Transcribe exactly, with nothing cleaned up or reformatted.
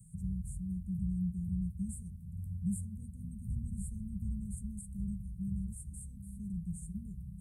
reaksi tudingan dari netizen. Disangkakan Nikita Mirzani dirinya sama sekali tak mengenal sosok Ferdy Sambo.